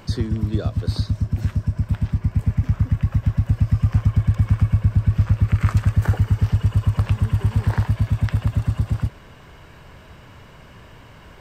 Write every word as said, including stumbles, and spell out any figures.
to the office.